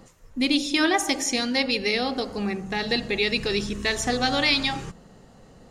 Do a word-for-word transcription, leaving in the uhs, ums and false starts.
Dirigió la sección de vídeo documental del periódico digital salvadoreño.